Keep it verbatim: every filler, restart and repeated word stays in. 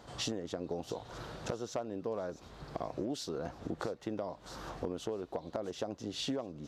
新田乡公所，他是三年多来啊无时无刻听到我们所有的广大的乡亲希望你